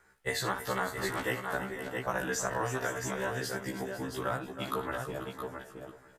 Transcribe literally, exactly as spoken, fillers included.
Es una zona predilecta para el desarrollo de actividades de tipo cultural y comercial.